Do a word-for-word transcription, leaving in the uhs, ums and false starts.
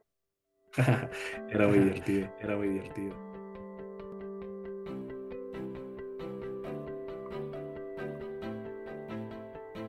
Era muy divertido, era muy divertido.